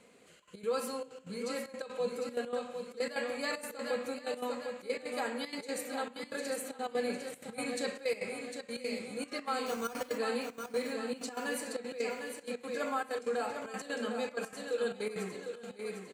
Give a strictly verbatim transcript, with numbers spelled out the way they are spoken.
ఈరోజు బీజేపీతో పొత్తుందనో లేదా టీఆర్ఎస్ తో పొత్తుందనో ఏపీకి అన్యాయం చేస్తున్నాం కుట్ర చేస్తున్నామని మీరు చెప్పే నీతి మాలిన మాటలు కానీ మీరు మీ ఛానల్స్ చెప్పే ఈ కుట్ర మాటలు కూడా ప్రజలు నమ్మే పరిస్థితుల్లో లేదు.